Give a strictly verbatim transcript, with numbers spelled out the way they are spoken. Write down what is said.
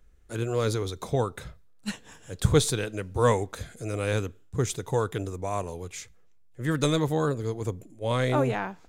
I didn't realize it was a cork. I twisted it and it broke, and then I had to push the cork into the bottle, which, have you ever done that before with a wine? Oh, yeah.